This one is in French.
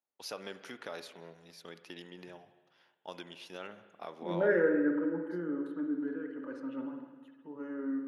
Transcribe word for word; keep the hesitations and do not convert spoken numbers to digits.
concerne même plus car ils sont ils ont été éliminés en en demi-finale, à voir, Ouais, heu heu il y a vraiment que, heu, Ousmane Dembélé avec le Paris Saint-Germain qui qui pourrait, heu